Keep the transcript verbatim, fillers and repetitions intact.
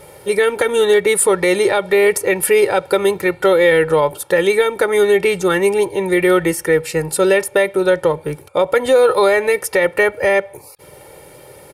Telegram community for daily updates and free upcoming crypto airdrops. Telegram community joining link in video description. So let's back to the topic. Open your O N X TapTap app.